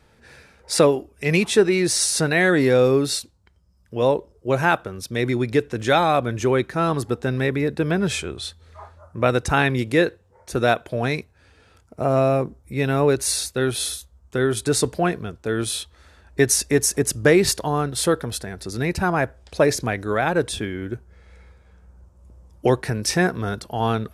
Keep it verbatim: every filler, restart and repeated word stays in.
So in each of these scenarios, well, what happens? Maybe we get the job and joy comes, but then maybe it diminishes. And by the time you get to that point, uh, you know, it's there's there's disappointment. There's it's it's it's based on circumstances. And anytime I place my gratitude or contentment on